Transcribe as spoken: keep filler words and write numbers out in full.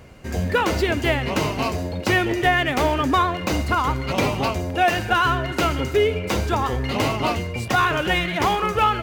Go Jim Dandy, Jim Dandy on a mountain top, thirty thousand feet to drop, Spider Lady on a run.